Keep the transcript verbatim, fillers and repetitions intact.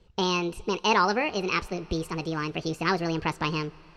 And, man, Ed Oliver is an absolute beast on the D-line for Houston. I was really impressed by him.